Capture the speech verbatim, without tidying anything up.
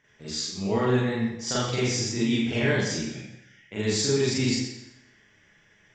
It's more than in some cases than you parents even. And as soon as these